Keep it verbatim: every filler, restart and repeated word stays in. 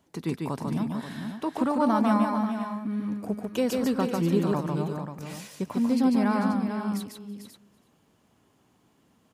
때도 있거든요. 또 그러고 나면 음, 곱게 소리가 들리더라고요. 이 컨디션이랑